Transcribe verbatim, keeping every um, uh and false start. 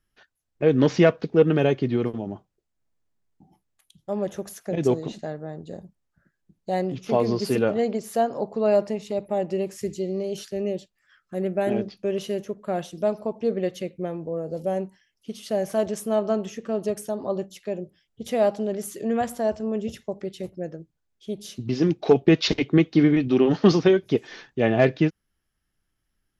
Evet, nasıl yaptıklarını merak ediyorum ama. Ama çok Evet, sıkıntılı okul işler bence. Yani çünkü disipline fazlasıyla. gitsen okul hayatın şey yapar, direkt siciline işlenir. Hani ben Evet. böyle şeye çok karşı. Ben kopya bile çekmem bu arada. Ben hiç şey, sadece sınavdan düşük alacaksam alır çıkarım. Hiç hayatımda lise, üniversite hayatım boyunca hiç kopya çekmedim. Hiç. Bizim kopya çekmek gibi bir durumumuz da yok ki. Yani herkes